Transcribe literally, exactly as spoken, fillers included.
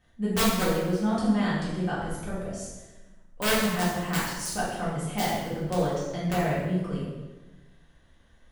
The big bully was not a man to give up his purpose, or to have the hat swept from his head with a bullet and bear it meekly.